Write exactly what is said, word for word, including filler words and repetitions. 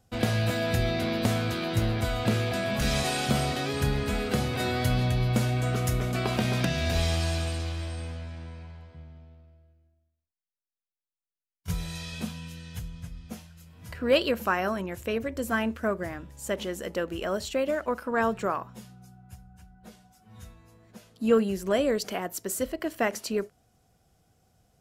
Create your file in your favorite design program, such as Adobe Illustrator or Corel Draw. You'll use layers to add specific effects to your